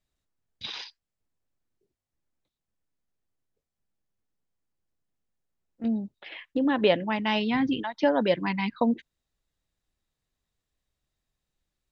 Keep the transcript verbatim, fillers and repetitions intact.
Ừ. Nhưng mà biển ngoài này nhá, chị nói trước là biển ngoài này không